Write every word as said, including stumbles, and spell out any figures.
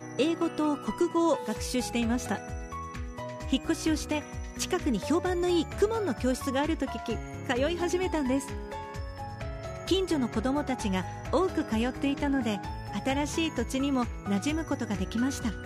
英語と国語を学習していました。引っ越しをして近くに評判のいい公文の教室があると聞き、通い始めたんです。近所の子どもたちが多く通っていたので、新しい土地にも馴染むことができました。